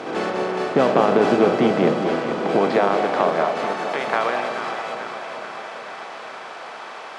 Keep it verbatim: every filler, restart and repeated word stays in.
要拔的这个地点，国家的考量。